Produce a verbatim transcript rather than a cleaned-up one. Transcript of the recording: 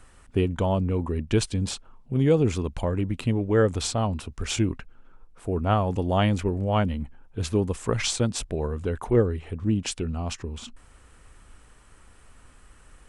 They had gone no great distance when the others of the party became aware of the sounds of pursuit, for now the lions were whining as though the fresh scent spoor of their quarry had reached their nostrils.